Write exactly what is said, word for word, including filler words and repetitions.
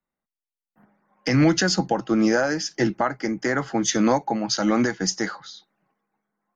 En muchas oportunidades el parque entero funcionó como salón de festejos.